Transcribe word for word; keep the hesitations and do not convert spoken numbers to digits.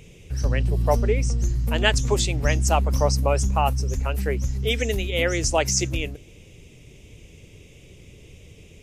For rental properties, and that's pushing rents up across most parts of the country, even in the areas like Sydney and